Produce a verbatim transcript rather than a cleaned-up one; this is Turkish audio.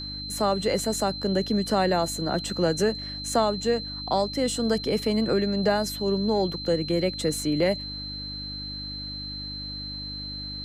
Savcı esas hakkındaki mütalasını açıkladı. Savcı, altı yaşındaki Efe'nin ölümünden sorumlu oldukları gerekçesiyle